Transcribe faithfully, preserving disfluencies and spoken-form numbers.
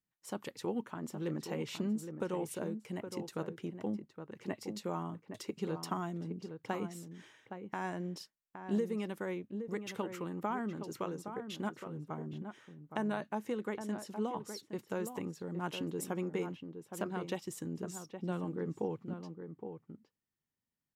subject to all kinds of limitations, but also connected to other people, connected to our particular time and place, and living in a very rich cultural environment as well as a rich natural environment. And I, I feel a great sense of loss if those things are imagined as having been somehow jettisoned as no longer important.